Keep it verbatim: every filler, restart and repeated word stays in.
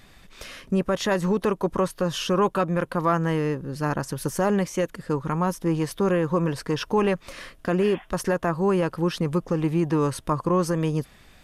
Не пачаць гутарку проста шырока абмеркаванай зараз і ў сацыяльных сетках, і ў грамадстве гісторыі гомельскай школе, калі пасля таго, як вучні выклалі відэо з пагрозамі